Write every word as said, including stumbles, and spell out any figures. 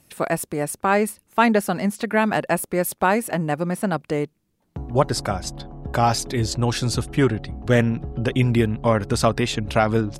For S B S Spice, find us on Instagram at S B S Spice and never miss an update. What is caste? Caste is notions of purity. When the Indian or the South Asian travels